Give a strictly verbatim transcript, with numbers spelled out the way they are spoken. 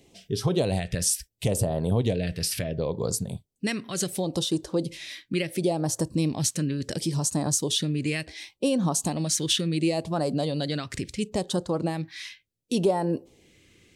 És hogyan lehet ezt kezelni, hogyan lehet ezt feldolgozni? Nem az a fontos itt, hogy mire figyelmeztetném azt a nőt, aki használja a social médiát. Én használom a social médiát, van egy nagyon-nagyon aktív Twitter csatornám. Igen,